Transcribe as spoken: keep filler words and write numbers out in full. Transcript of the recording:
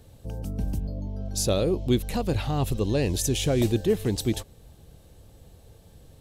So we've covered half of the lens to show you the difference between